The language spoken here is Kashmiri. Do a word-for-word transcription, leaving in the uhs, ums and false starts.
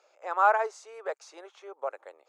M R I C vaccine چھِ بۄنہٕ کنہِ